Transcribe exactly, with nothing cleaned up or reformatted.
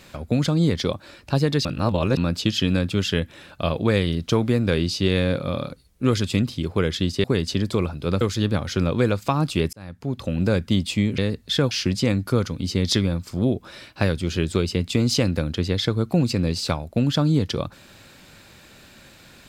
工商业者，他现在这拿保类嘛，其实呢就是呃为周边的一些呃弱势群体或者是一些会其实做了很多的。弱势也表示了，为了发掘在不同的地区社实践各种一些志愿服务，还有就是做一些捐献等这些社会贡献的小工商业者。